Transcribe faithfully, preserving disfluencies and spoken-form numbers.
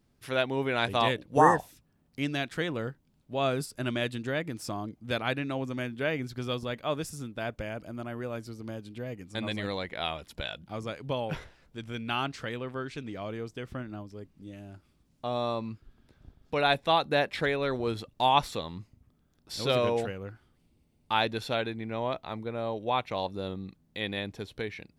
for that movie, and I they thought, did. wow. Riff in that trailer was an Imagine Dragons song that I didn't know was Imagine Dragons because I was like, oh, this isn't that bad. And then I realized it was Imagine Dragons. And, and then you like, were like, oh, it's bad. I was like, well, the, the non-trailer version, the audio is different. And I was like, yeah. Um, But I thought that trailer was awesome. That so was a good trailer. I decided, you know what? I'm going to watch all of them in anticipation.